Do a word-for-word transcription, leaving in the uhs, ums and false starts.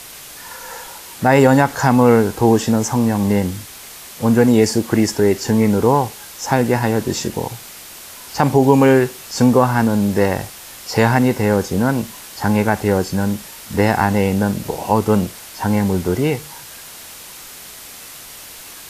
나의 연약함을 도우시는 성령님, 온전히 예수 그리스도의 증인으로 살게 하여 주시고 참 복음을 증거하는데 제한이 되어지는, 장애가 되어지는 내 안에 있는 모든 장애물들이